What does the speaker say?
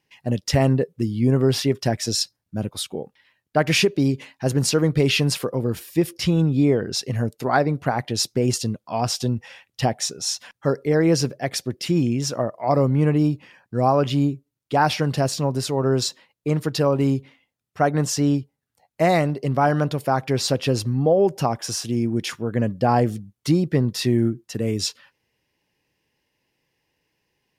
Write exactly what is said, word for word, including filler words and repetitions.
and attend the University of Texas Medical School. Doctor Shippey has been serving patients for over fifteen years in her thriving practice based in Austin, Texas. Her areas of expertise are autoimmunity, neurology, gastrointestinal disorders, infertility, pregnancy, and environmental factors such as mold toxicity, which we're going to dive deep into today's